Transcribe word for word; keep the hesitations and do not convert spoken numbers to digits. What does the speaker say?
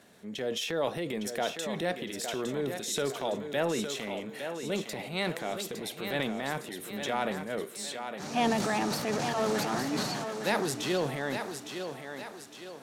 Judge Cheryl Higgins Judge got Cheryl two deputies got to remove deputies the so-called belly so chain belly linked to handcuffs that was preventing Matthew from jotting notes. Hannah Graham's favorite color was orange. That was Jill Harrington. That was Jill Harrington.